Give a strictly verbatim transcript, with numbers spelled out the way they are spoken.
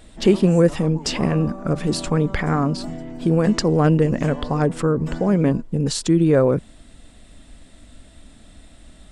Taking with him ten of his twenty pounds, he went to London and applied for employment in the studio of